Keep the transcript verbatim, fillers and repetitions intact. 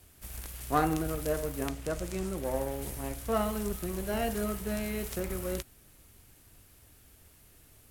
One little devil jumped up against the wall, like Polly was singing that little day, take away